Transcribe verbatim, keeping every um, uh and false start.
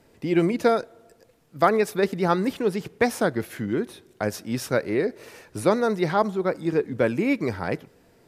Die Edomiter waren jetzt welche, die haben nicht nur sich besser gefühlt als Israel, sondern sie haben sogar ihre Überlegenheit